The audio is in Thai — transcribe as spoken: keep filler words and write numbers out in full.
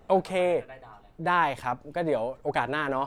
โอเคได้ครับก็เดี๋ยวโอกาสหน้าเนาะ